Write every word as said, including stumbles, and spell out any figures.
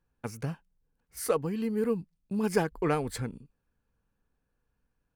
नाच्दा सबैले मेरो मजाक उडाउँछन्।